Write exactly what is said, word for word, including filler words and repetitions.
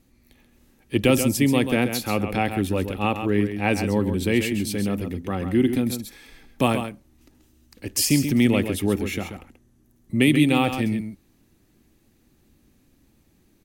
It doesn't seem like that's how the Packers like to operate as an organization, to say nothing of Brian Gutekunst, but it seems to me like it's worth a shot. Maybe not in